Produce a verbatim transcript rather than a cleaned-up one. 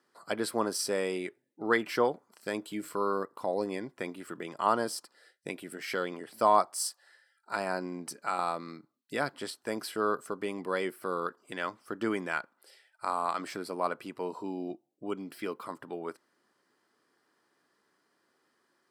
I just want to say, Rachel, thank you for calling in. Thank you for being honest. Thank you for sharing your thoughts. And um, yeah, just thanks for, for being brave for, you know, for doing that. Uh, I'm sure there's a lot of people who wouldn't feel comfortable with